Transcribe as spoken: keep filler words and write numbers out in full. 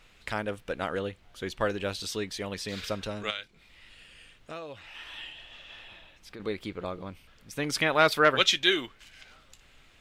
kind of, but not really. So he's part of the Justice League, so you only see him sometimes. Right. Oh, it's a good way to keep it all going. These things can't last forever. What you do?